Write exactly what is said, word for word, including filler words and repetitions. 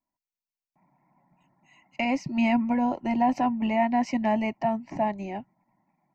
Es miembro de la Asamblea Nacional de Tanzania.